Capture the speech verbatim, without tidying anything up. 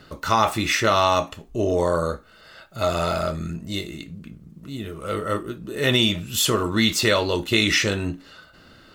a coffee shop or um, you, you know a, a, any sort of retail location,